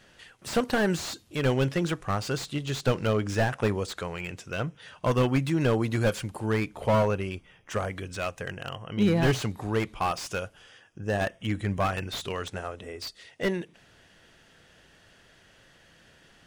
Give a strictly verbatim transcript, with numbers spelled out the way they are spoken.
Sometimes, you know, when things are processed, you just don't know exactly what's going into them. Although we do know we do have some great quality dry goods out there now. I mean, yeah. there's some great pasta that you can buy in the stores nowadays. And